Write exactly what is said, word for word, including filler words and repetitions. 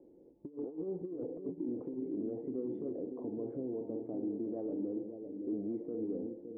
We have also seen a steep increase in residential and commercial waterfront development in recent years.